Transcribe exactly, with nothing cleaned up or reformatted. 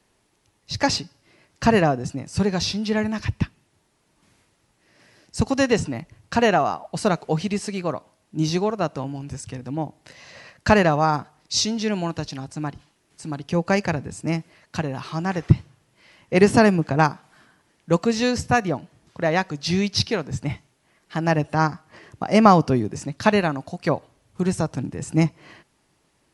しかし彼らはですね、それが信じられなかった。そこでですね、彼らはおそらくお昼過ぎ頃、にじ頃だと思うんですけれども、彼らは信じる者たちの集まり、つまり教会からですね、彼ら離れてエルサレムからろくじゅうスタディオン、これは約じゅういちキロですね、離れたエマオというですね、彼らの故郷、ふるさとにですね、